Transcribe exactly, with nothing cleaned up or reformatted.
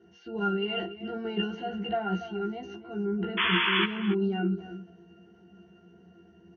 su haber numerosas grabaciones con un repertorio muy amplio.